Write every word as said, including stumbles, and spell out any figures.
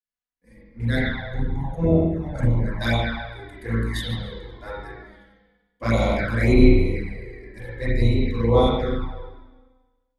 Eh, mira, un poco para comentar, porque creo que eso es muy importante, para, para ir eh, de repente ir probando